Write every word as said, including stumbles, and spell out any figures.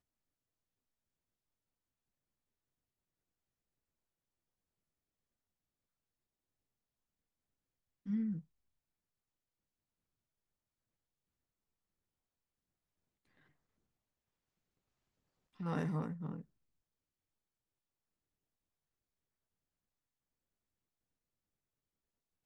うん。はいはいはい。